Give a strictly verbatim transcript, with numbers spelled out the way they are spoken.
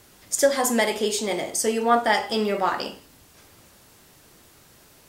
still has medication in it, so you want that in your body.